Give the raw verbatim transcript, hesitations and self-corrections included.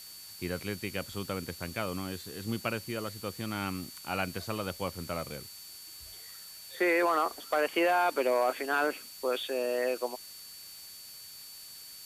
y el Athletic absolutamente estancado, ¿no? Es, es muy parecida la situación a, a la antesala de jugar frente a la Real. Sí, bueno, es parecida, pero al final, pues eh, como